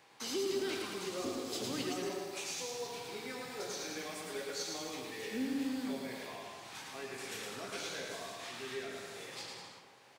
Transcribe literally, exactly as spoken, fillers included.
縮んでない感じがすごいですね。微妙には縮んでますけど、やっぱり締まるんで、表面があれですけど、中自体は入れれなくて。